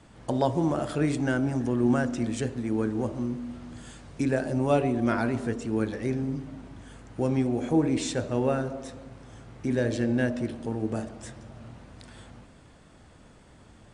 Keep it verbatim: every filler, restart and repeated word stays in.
اللهم أخرجنا من ظلمات الجهل والوهم إلى أنوار المعرفة والعلم، ومن وحول الشهوات إلى جنات القربات.